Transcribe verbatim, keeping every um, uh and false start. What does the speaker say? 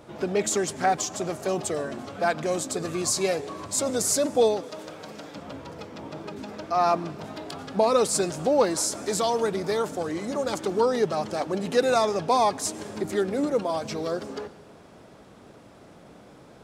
The mixer's patched to the filter, that goes to the V C A. So the simple um, monosynth voice is already there for you. You don't have to worry about that. When you get it out of the box, if you're new to modular,